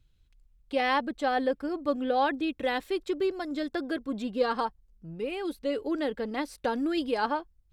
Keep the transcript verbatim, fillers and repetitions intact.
Cab चालक बंगलौर दी traffic च बी मंजल तगर पुज्जी गेआ हा। में उसदे हुनर कन्नै सटन्न होई गेआ हा!